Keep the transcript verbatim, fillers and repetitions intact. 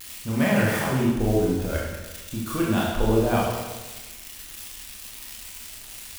No matter how he pulled and tugged, he could not pull it out.